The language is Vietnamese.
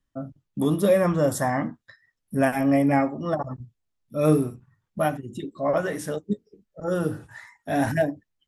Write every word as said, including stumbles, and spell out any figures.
Bốn rưỡi năm giờ sáng là ngày nào cũng làm. Ừ, bạn phải chịu khó dậy sớm. Ừ. À,